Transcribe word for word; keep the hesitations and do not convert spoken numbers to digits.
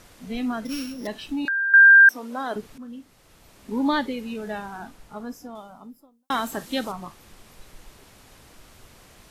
அதே மாதிரி லக்ஷ்மி சொன்னா ருக்மிணி, பூமாதேவியோட அவசம் அம்சம் தான் சத்யபாமா.